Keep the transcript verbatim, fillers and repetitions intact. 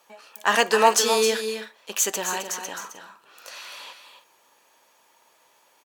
arrête de mentir, et cetera, et cetera.